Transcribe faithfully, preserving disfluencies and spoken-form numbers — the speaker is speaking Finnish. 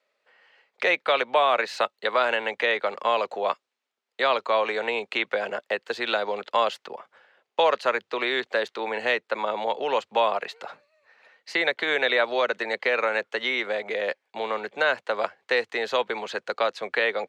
Keikka oli baarissa ja vähän ennen keikan alkua jalka oli jo niin kipeänä, että sillä ei voinut astua. Portsarit tuli yhteistuumin heittämään mua ulos baarista. Siinä kyyneliä vuodatin ja kerroin, että J V G mun on nyt nähtävä. Tehtiin sopimus, että katson keikan